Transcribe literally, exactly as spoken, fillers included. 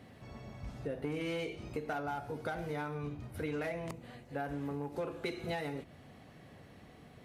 Jadi kita lakukan yang free length dan mengukur pitnya yang